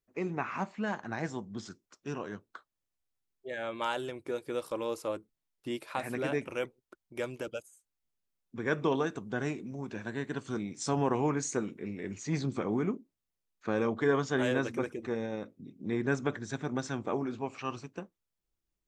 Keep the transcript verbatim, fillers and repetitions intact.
إلنا حفلة، أنا عايز أتبسط، إيه رأيك؟ يا معلم كده كده خلاص هوديك إحنا حفلة كده راب جامدة بس. بجد والله. طب ده رايق موت. إحنا كده كده في السمر أهو، لسه ال- ال- السيزون في أوله. فلو كده مثلا ايوه ده كده يناسبك كده. آه، يناسبك نسافر مثلا في أول أسبوع في شهر ستة.